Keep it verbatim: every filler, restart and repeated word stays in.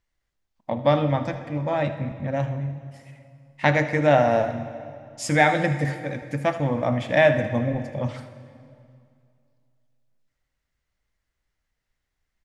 عقبال ما تاكله بقى يكون يا لهوي حاجة كده. بس بيعمل لي انتخ- انتفاخ وببقى مش قادر بموت خلاص.